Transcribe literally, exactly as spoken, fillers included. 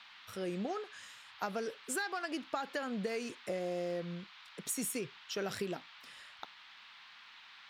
אחרי אימון, אבל זה בוא נגיד פאטרן די אה, בסיסי של אכילה.